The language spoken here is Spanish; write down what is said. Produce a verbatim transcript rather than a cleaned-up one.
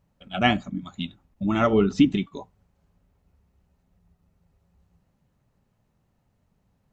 Naranja, me imagino. Como un árbol cítrico.